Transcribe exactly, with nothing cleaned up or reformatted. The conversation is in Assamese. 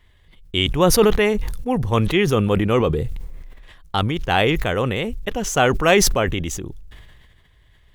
এইটো আচলতে মোৰ ভণ্টিৰ জন্মদিনৰ বাবে। আমি তাইৰ কাৰণে এটা ছাৰপ্ৰাইজ পাৰ্টি দিছোঁ।